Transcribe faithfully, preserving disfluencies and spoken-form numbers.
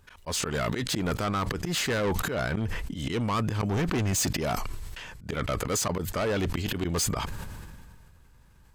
ඔස්ට්‍රේලියාවේ චීන තානාපති ෂාව් කාන් ඊයේ මාධ්‍ය හමුවේ පෙනී සිටියා. දෙරට අතර සබඳතා යලි පිහිටවීම සඳහා